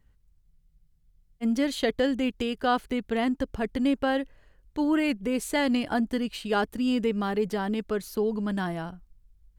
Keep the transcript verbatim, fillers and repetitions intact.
Challenger shuttle they take of दे परैंत्त फटने पर पूरे देसै ने अंतरिक्ष यात्रियें दे मारे जाने पर सोग मनाया।